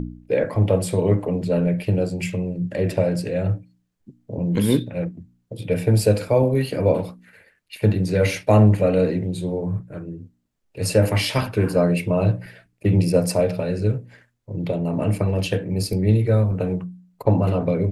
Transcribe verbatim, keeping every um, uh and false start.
er kommt dann zurück und seine Kinder sind schon älter als er. Und Mhm. ähm, also der Film ist sehr traurig, aber auch, ich finde ihn sehr spannend, weil er eben so, ähm, er ist sehr verschachtelt, sage ich mal, wegen dieser Zeitreise. Und dann am Anfang, man checkt ein bisschen weniger und dann kommt man aber